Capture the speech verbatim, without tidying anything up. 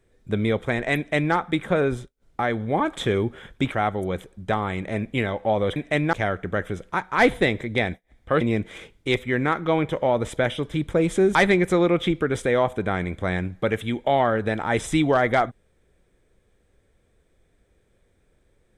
the meal plan, and and not because I want to be travel with Dine and, you know, all those, and, and not character breakfast. I, I think, again, personally, if you're not going to all the specialty places, I think it's a little cheaper to stay off the dining plan. But if you are, then I see where I got